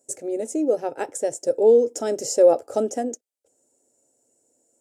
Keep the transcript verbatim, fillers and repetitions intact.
community will have access to all Time to Show Up content